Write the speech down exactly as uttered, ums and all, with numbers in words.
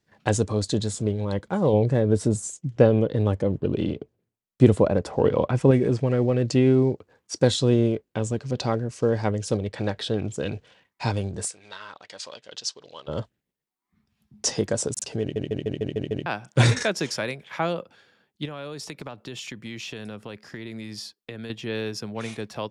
as opposed to just being like, "Oh, okay, this is them in, like, a really beautiful editorial." I feel like is what I wanna do, especially as, like, a photographer, having so many connections and having this and that, like, I feel like I just would wanna take us as community. Yeah, I think that's exciting. How you know, I always think about distribution of, like, creating these images and wanting to tell